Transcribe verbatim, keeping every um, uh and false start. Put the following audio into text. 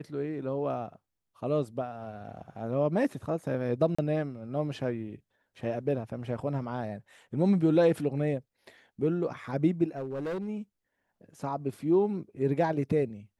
قالت له ايه اللي هو خلاص بقى، يعني هو ماتت خلاص، هي ضامنه ان هي ان هو مش هي مش هيقابلها، فمش هيخونها معاه يعني. المهم بيقول لها ايه في الاغنيه، بيقول له حبيبي الاولاني صعب في يوم يرجع لي تاني،